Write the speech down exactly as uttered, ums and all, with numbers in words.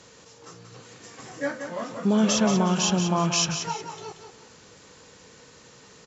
маша маша маша